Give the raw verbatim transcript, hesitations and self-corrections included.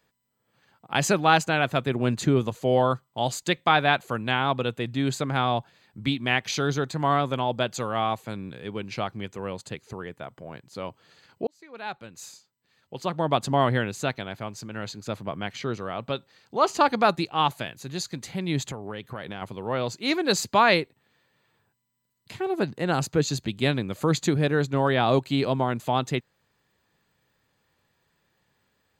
I said last night I thought they'd win two of the four. I'll stick by that for now, but if they do somehow beat Max Scherzer tomorrow, then all bets are off, and it wouldn't shock me if the Royals take three at that point. So we'll see what happens. We'll talk more about tomorrow here in a second. I found some interesting stuff about Max Scherzer out. But let's talk about the offense. It just continues to rake right now for the Royals, even despite kind of an inauspicious beginning. The first two hitters, Nori Aoki, Omar Infante.